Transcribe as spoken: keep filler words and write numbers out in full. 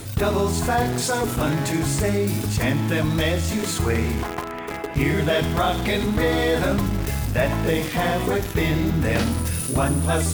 Devil's facts are fun to say, chant them as you sway. Hear that rockin' rhythm that they have within them. One plus